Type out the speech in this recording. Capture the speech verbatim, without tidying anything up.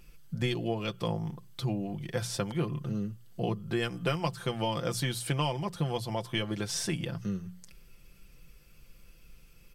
det året de tog S M-guld. Mm. Och den, den matchen var, alltså just finalmatchen var som match jag ville se. Mm.